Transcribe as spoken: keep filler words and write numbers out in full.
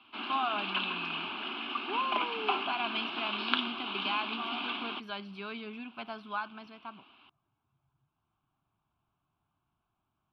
Fone. Uh, parabéns pra mim, muito obrigada. E fica com o episódio de hoje. Eu juro que vai estar zoado, mas vai estar bom.